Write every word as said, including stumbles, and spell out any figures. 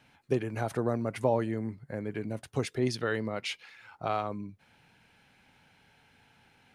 they didn't have to run much volume and they didn't have to push pace very much. Um,